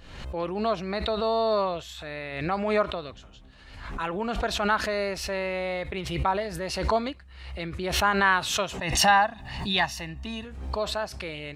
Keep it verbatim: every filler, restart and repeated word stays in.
por unos métodos eh, no muy ortodoxos. Algunos personajes eh, principales de ese cómic empiezan a sospechar y a sentir cosas que